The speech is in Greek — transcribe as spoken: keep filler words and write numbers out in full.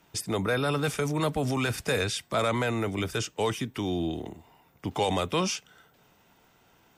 στην ομπρέλα, αλλά δεν φεύγουν από βουλευτές. Παραμένουν βουλευτές όχι του, του κόμματος,